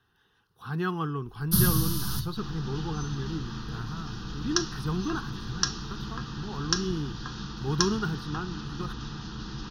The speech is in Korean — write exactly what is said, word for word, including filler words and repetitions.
관영 언론, 관제 언론이 나서서 그냥 몰고 가는 면이 있는데 아하. 우리는 그 정도는 아니잖아요. 그렇죠. 뭐 언론이 보도는 하지만 이거